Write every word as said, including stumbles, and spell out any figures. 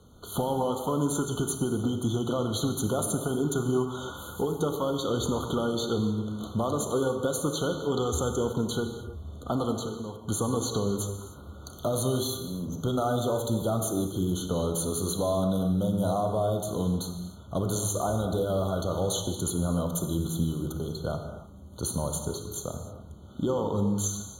Forward von den City Kids B D B, die hier gerade im Studio zu Gast sind für ein Interview. Und da frage ich euch noch gleich, ähm, war das euer bester Track oder seid ihr auf einen Track, anderen Track noch besonders stolz? Also ich bin eigentlich auf die ganze E P stolz. Also es war eine Menge Arbeit, und aber das ist einer, der halt heraussticht, deswegen haben wir auch zu dem Video gedreht, ja. Das Neueste sozusagen. Ja, und